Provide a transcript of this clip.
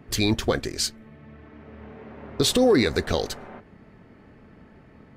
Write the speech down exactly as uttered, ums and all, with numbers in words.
nineteen twenties. The story of the cult.